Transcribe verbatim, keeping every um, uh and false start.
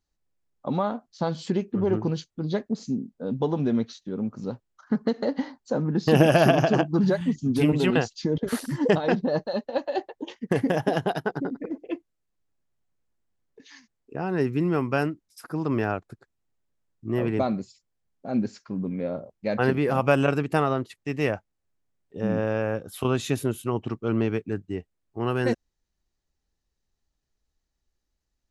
Ama sen sürekli Hı böyle hı. konuşup duracak mısın? E, Balım demek istiyorum kıza. Sen böyle sürekli sorup duracak mısın? Canım Cimci demek mi? istiyorum. Aynen. Yani bilmiyorum, ben sıkıldım ya artık. Ne Abi bileyim. ben de ben de sıkıldım ya Hani bir gerçekten. haberlerde bir tane adam çıktıydı ya. Hı. eee soda şişesinin üstüne oturup ölmeyi bekledi diye. Ona benzer.